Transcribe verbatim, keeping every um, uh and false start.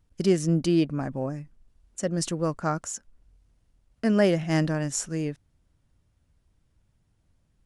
"It is indeed, my boy," said Mister Wilcox, and laid a hand on his sleeve.